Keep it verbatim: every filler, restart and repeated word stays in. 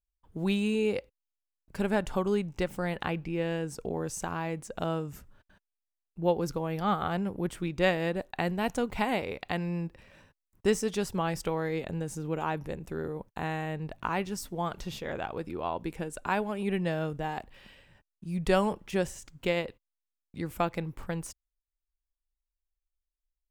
we could have had totally different ideas or sides of what was going on, which we did, and that's okay. And this is just my story, and this is what I've been through, and I just want to share that with you all, because I want you to know that you don't just get your fucking Prince